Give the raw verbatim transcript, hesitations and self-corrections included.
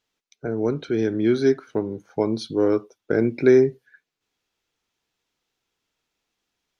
I want to hear music from Fonzworth Bentley